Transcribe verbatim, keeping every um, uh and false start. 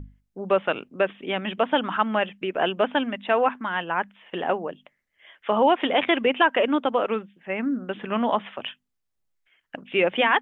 وبصل بس، يعني مش بصل محمر، بيبقى البصل متشوح مع العدس في الاول، فهو في الاخر بيطلع كأنه طبق رز، فاهم؟ بس لونه اصفر. في في عدس